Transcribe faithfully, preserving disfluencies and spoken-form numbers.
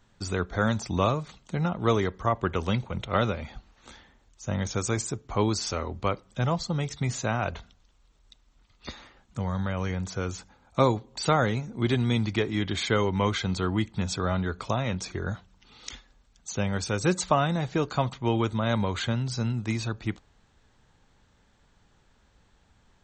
Is their parents' love? They're not really a proper delinquent, are they? Sanger says, I suppose so, but it also makes me sad. The worm alien says, oh, sorry, we didn't mean to get you to show emotions or weakness around your clients here. Sanger says, it's fine, I feel comfortable with my emotions, and these are people